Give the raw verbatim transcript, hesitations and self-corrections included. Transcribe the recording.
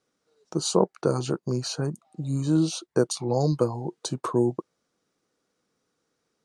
The subdesert mesite uses its long bill to probe